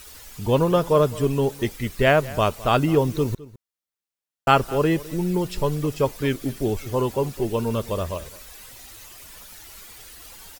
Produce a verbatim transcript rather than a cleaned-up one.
গণনা করার জন্য একটি ট্যাব বা তালি অন্তর্ভুক্ত। তারপরে পূর্ণ ছন্দ চক্রের উপর স্বরকম্প গণনা করা হয়।